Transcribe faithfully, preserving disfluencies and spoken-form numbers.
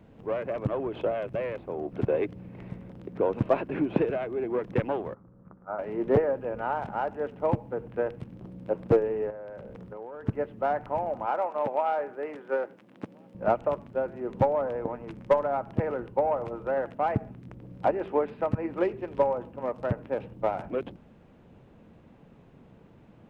Right, have an oversized asshole today, because if I do sit, I really worked them over. Uh, you did, and I, I just hope that uh, that the uh, the word gets back home. I don't know why these. Uh, I thought that your boy, when you brought out Taylor's boy, was there fighting. I just wish some of these Legion boys come up there and testify. But